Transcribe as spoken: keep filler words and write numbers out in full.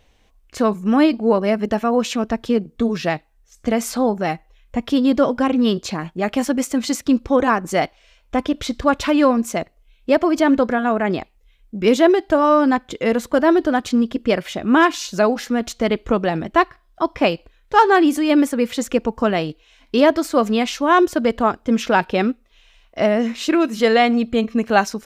co w mojej głowie wydawało się takie duże, stresowe, takie nie do ogarnięcia, jak ja sobie z tym wszystkim poradzę, takie przytłaczające. Ja powiedziałam, dobra Laura, nie. Bierzemy to, na, rozkładamy to na czynniki pierwsze. Masz, załóżmy, cztery problemy, tak? Okej, okay. To analizujemy sobie wszystkie po kolei. I ja dosłownie szłam sobie to, tym szlakiem, e, wśród zieleni, pięknych lasów,